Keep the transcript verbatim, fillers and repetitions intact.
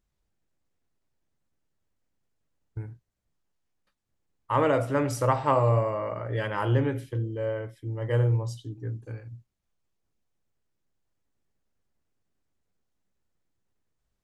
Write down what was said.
عمل افلام الصراحه، يعني علمت في ال- في المجال المصري جدا يعني.